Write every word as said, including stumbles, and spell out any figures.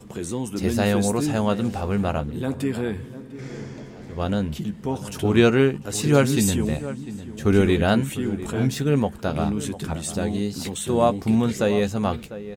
제사용으로 사용하던 밥을 말합니다. 요한은 조려를 치료할 수 있는데, 조려이란 음식을 먹다가 갑자기 식도와 분문 사이에서 막